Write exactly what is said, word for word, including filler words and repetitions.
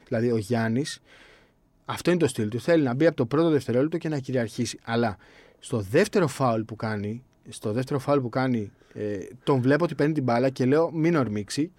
Δηλαδή ο Γιάννης, αυτό είναι το στυλ του. Θέλει να μπει από το πρώτο δευτερόλεπτο και να κυριαρχήσει. Αλλά στο δεύτερο φάουλ που κάνει, στο δεύτερο φάουλ που κάνει ε, τον βλέπω ότι παίρνει την μπάλα και λέω μην ορμήξει